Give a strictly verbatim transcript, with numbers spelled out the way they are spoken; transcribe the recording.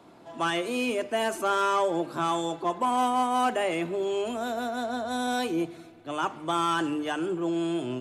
ไปแต่สาวเขาก็บ่ได้หุงเอ้ยกลับบ้านยันรุ่ง